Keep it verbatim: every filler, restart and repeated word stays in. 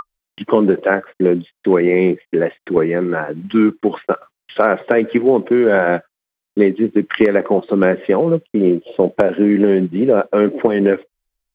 du compte de taxe là, du citoyen et de la citoyenne à deux pour cent. Ça, ça équivaut un peu à l'indice de prix à la consommation là, qui, qui sont parus lundi là, à un virgule neuf